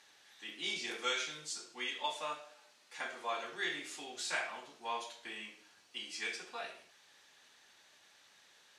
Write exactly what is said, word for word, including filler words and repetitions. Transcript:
The easier versions that we offer can provide a really full sound whilst being easier to play.